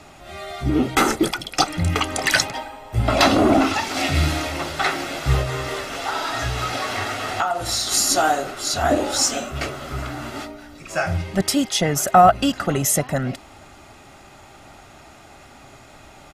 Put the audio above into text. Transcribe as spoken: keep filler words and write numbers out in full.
I was so, so sick. Exactly. The teachers are equally sickened.